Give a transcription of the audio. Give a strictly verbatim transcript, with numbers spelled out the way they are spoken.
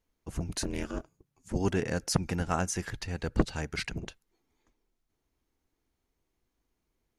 Funktionäre wurde er zum Generalsekretär der Partei bestimmt.